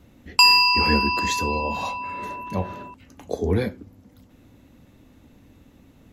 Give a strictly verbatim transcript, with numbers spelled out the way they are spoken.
いやいや、びっくりしたわ。あ、これ。